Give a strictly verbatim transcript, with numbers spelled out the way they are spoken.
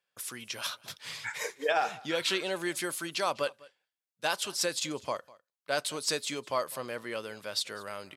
a free job. Yeah. You actually interviewed for a free job, but that's what sets you apart. That's what sets you apart from every other investor around